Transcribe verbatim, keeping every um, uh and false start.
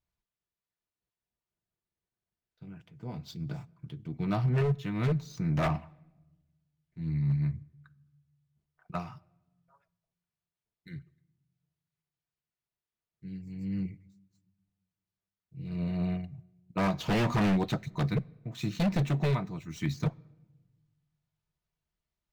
전화할 때도 안 쓴다. 근데 누구나 한 명쯤은 쓴다. 음, 나, 음, 음, 음, 나 정확하게 못 찾겠거든? 혹시 힌트 조금만 더 줄 수 있어?